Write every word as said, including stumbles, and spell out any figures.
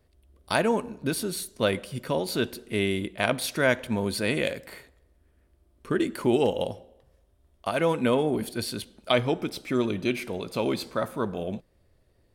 I don't, this is like, he calls it a abstract mosaic. Pretty cool. I don't know if this is, I hope it's purely digital. It's always preferable.